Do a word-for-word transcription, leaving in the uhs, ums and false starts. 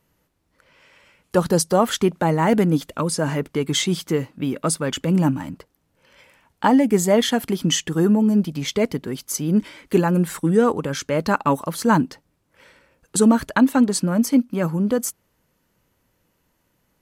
Doch das Dorf steht beileibe nicht außerhalb der Geschichte, wie Oswald Spengler meint. Alle gesellschaftlichen Strömungen, die die Städte durchziehen, gelangen früher oder später auch aufs Land. So macht Anfang des neunzehnten Jahrhunderts